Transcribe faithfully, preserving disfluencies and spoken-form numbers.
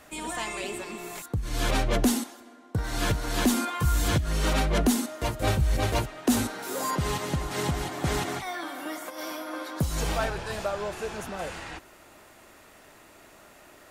The same reason. What's your favourite thing about Raw Fitness, mate?